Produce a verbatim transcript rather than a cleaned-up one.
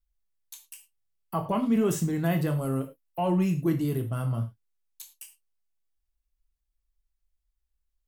Akwa mmiri osimiri Niger nwere ọrụ igwe dị ịrịba ama.